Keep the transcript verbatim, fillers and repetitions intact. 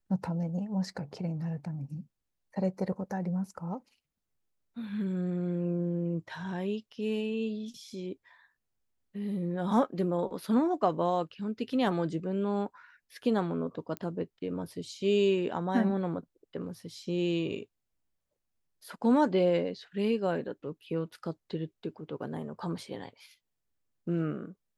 のために、もしくは綺麗になるためにされてることありますか？うーん、体型維持、うん、あ、でもその他は基本的にはもう自分の好きなものとか食べてますし、甘はいい。ものも食べてますし、そこまでそれ以外だと気を使ってるっていうことがないのかもしれないです。うん。